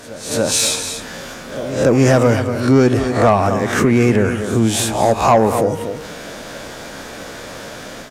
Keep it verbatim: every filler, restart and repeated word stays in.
This, that we have a good God, a creator who's all-powerful.